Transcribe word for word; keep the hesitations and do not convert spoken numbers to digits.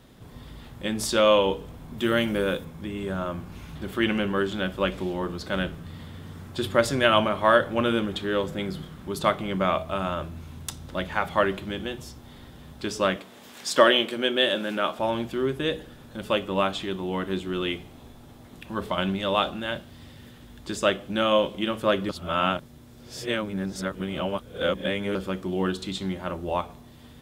And so during the the um, the Freedom Immersion, I feel like the Lord was kind of just pressing that on my heart. One of the material things was talking about um, like half-hearted commitments, just like starting a commitment and then not following through with it. And I feel like the last year the Lord has really refined me a lot in that. Just like, no, you don't feel like doing my I feel like the Lord is teaching me how to walk